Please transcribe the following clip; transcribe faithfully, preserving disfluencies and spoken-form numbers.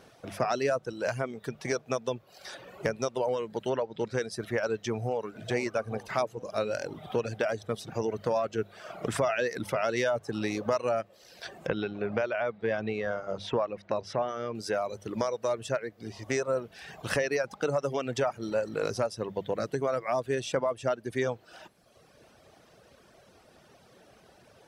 الفعاليات الأهم كنت تقدر تنظم يعني تنظم أول بطولة أو بطولتين يصير في عدد جمهور جيد، لكنك تحافظ على البطولة إحدى عشر نفس الحضور والتواجد. والفعاليات اللي برا الملعب يعني سواء إفطار صائم، زيارة المرضى، المشاريع الكثيرة الخيرية، أعتقد هذا هو النجاح الأساسي للبطولة. يعطيكم العافية الشباب شاركوا فيهم.